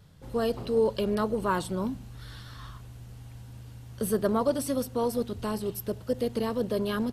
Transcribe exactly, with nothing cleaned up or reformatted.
което е много важно. За да могат да се възползват от тази отстъпка, те трябва да нямат